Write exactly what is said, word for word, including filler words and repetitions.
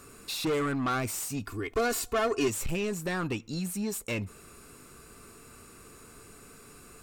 sharing my secret. Buzzsprout is hands down the easiest and